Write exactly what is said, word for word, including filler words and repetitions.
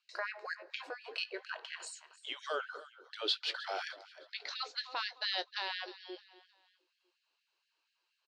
Subscribe wherever you get your podcasts. You heard her. Go subscribe. Because of the fact that um,